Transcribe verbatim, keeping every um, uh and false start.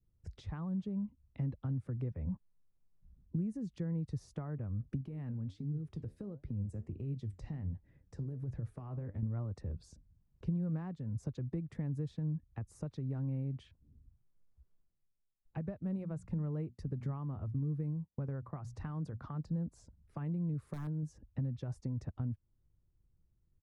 challenging and unforgiving. Lisa's journey to stardom began when she moved to the Philippines at the age of ten to live with her father and relatives. Can you imagine such a big transition at such a young age? I bet many of us can relate to the drama of moving, whether across towns or continents, finding new friends, and adjusting to un-